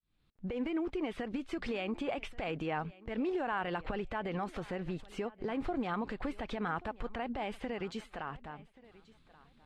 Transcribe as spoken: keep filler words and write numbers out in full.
Benvenuti nel servizio clienti Expedia. Per migliorare la qualità del nostro servizio, la informiamo che questa chiamata potrebbe essere registrata.